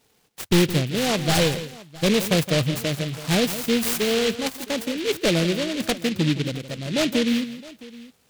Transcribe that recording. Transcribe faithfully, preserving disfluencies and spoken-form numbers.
später. Ja, weil, wenn es heißt auch nicht, dann heißt es, äh, ich mache das Ganze nicht alleine, sondern ich habe den Tobi wieder mit dabei. Moin Tobi!